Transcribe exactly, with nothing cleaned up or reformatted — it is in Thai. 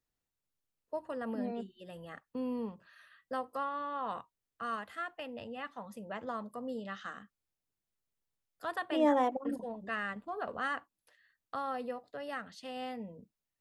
พวกพลเมืองดีอืมอะไรเงี้ยอืมแล้วก็เอ่อถ้าเป็นในแง่ของสิ่งแวดล้อมก็มีนะคะ ก็จะเป็นมีแบบอะไรบ้างเป็นโครงการพวกแบบว่าเออยกตัวอย่างเช่น